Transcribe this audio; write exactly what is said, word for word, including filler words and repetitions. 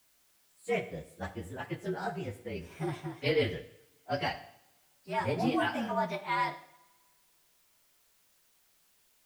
said this like it's like it's an obvious thing. It isn't. Okay. Yeah, Benji, one more thing I want to add